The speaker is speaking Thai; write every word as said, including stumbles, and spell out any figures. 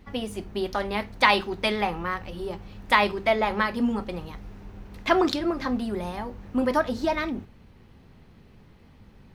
ปีสิบปีตอนนี้ใจกูเต้นแรงมากไอ้เหี้ยใจกูเต้นแรงมากที่มึงเป็นอย่างเงี้ยถ้ามึงคิดว่ามึงทำดีอยู่แล้วมึงไปโทษไอ้เหี้ยนั่น